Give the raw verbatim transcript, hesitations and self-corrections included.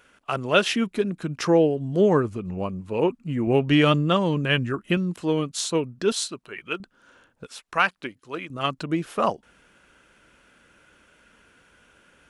Unless you can control more than one vote, you will be unknown and your influence so dissipated as practically not to be felt.